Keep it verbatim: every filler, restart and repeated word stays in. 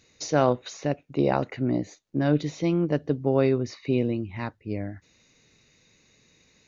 Self, said the alchemist, noticing that the boy was feeling happier.